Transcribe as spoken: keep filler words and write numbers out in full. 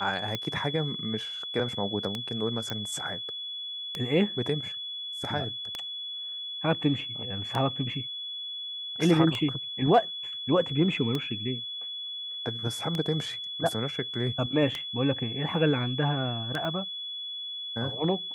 ع- اكيد حاجة مش كده مش موجودة، ممكن نقول مثلا السحاب. الايه؟ بتمشي. لا، السحاب. حاجه بتمشي يعني السحابه بتمشي؟ ايه اللي بيمشي؟ بتتحرك. الوقت. الوقت بيمشي وملوش رجلين. طب بس السحاب بتمشي لا. بس ملهاش رجلين. طب ماشي، بقول لك ايه، ايه الحاجه اللي عندها رقبه ها. او عنق